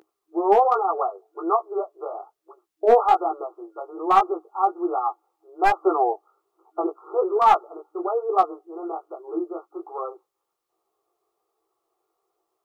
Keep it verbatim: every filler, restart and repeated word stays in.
We're all on our way. We're not yet there. We all have our message, but He loves us as we are, mess and all. And it's His love, and it's the way He loves us in a mess that leads us to growth